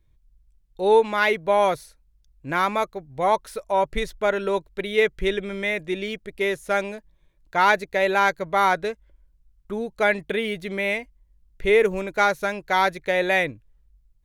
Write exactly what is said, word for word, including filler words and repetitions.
ओ माइ boss नामक box office पर लोकप्रिय फिल्ममे दिलीप के सङ्ग काज कयलाक बाद टू कंट्रीजमे फेर हुनका सङ्ग काज कयलनि।